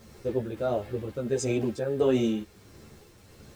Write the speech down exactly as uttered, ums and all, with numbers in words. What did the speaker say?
es complicado. Lo importante es seguir luchando y,